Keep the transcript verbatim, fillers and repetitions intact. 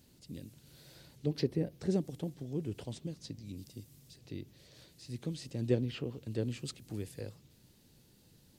Donc c'était très important pour eux de transmettre cette dignité. C'était, c'était comme si c'était un dernier chose, un dernier chose qu'ils pouvaient faire.